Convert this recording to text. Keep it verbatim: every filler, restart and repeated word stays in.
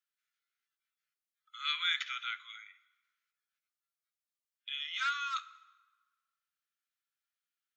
А вы кто такой? Я...